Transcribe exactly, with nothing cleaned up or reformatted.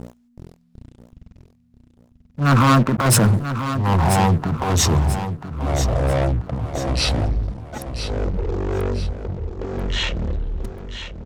Ajá, ¿qué pasa? Ajá, ¿qué pasa? Ajá, ¿qué pasa?